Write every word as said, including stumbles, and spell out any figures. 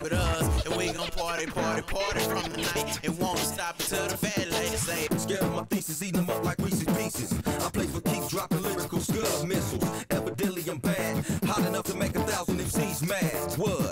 with us, and we gon' party, party, party from the night. It won't stop until the fat lady say, scared of my thesis, eating them up like Reese's Pieces. I play for keep dropping lyrical scud missiles. Evidently I'm bad, hot enough to make a thousand M Cs mad. What?